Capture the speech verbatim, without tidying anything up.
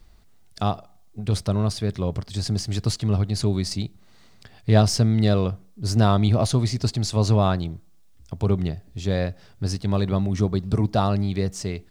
a dostanu na světlo, protože si myslím, že to s tímhle hodně souvisí. Já jsem měl známýho a souvisí to s tím svazováním a podobně, že mezi těma lidma můžou být brutální věci,